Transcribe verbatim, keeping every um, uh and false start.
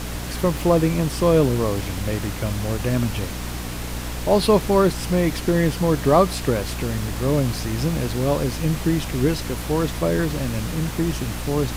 from flooding and soil erosion may become more damaging. Also, forests may experience more drought stress during the growing season, as well as increased risk of forest fires and an increase in forest